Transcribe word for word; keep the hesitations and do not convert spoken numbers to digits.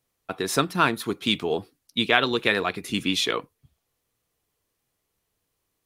this. Sometimes with people, you got to look at it like a T V show.